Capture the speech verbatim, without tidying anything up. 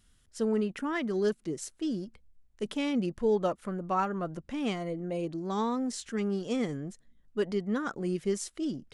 So when he tried to lift his feet, the candy pulled up from the bottom of the pan and made long, stringy ends, but did not leave his feet.